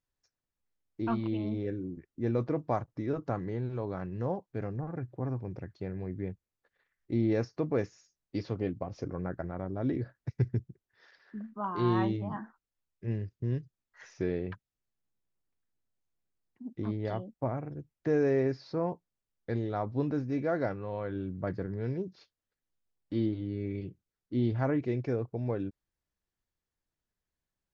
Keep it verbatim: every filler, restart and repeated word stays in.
Ok. Y el, y el otro partido también lo ganó, pero no recuerdo contra quién muy bien. Y esto pues hizo que el Barcelona ganara la liga. Y Vaya. ujú, sí. Y Ok. aparte de eso, en la Bundesliga ganó el Bayern Múnich y, y Harry Kane quedó como el